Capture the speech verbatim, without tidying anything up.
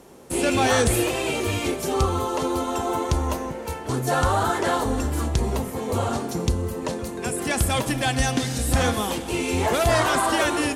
Sema Yesu. Utaona utukufu wangu. Nasikia sauti ndani yangu ikisema, wewe unasikia nini?